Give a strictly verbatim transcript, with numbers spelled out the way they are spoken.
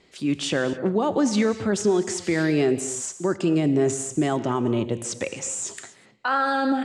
future. What was your personal experience working in this male-dominated space? Um,